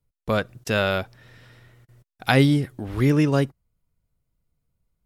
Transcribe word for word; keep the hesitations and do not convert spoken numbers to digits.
But uh, I really like